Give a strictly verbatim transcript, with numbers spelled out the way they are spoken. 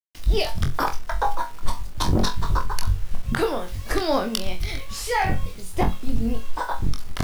Yeah. Come on, come on, man. Shut up. Stop beating me up.